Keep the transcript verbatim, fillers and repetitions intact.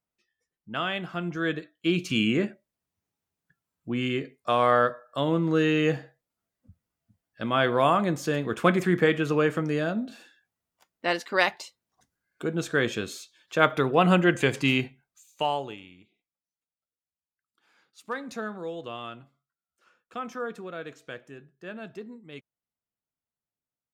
nine hundred eighty. We are only, am I wrong in saying we're twenty-three pages away from the end? That is correct. Goodness gracious. Chapter one hundred fifty, Folly. Spring term rolled on. Contrary to what I'd expected, Denna didn't make